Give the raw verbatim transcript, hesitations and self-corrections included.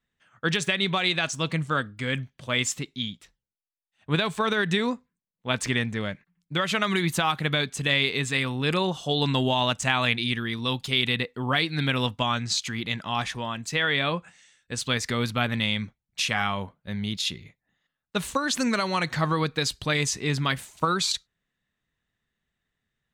or just anybody that's looking for a good place to eat. Without further ado, let's get into it. The restaurant I'm going to be talking about today is a little hole-in-the-wall Italian eatery located right in the middle of Bond Street in Oshawa, Ontario. This place goes by the name Ciao Amici. The first thing that I want to cover with this place is my first